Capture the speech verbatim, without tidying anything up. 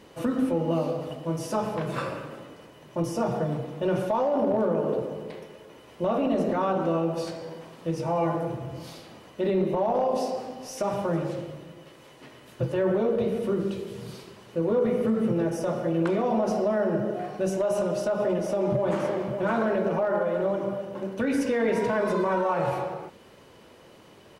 Fruitful love when suffering, when suffering. In a fallen world, loving as God loves is hard. It involves suffering. But there will be fruit. There will be fruit from that suffering. And we all must learn this lesson of suffering at some point. And I learned it the hard way. You know, the three scariest times of my life